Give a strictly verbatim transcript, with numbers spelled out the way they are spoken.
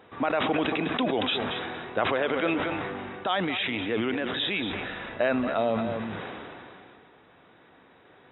Maar daarvoor moet ik in de toekomst. Daarvoor heb ik een time machine, die hebben jullie net gezien. En um,